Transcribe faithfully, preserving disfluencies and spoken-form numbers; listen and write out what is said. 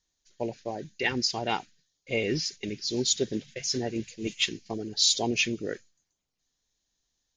qualified Downside Up as an exhaustive and fascinating collection from an astonishing group.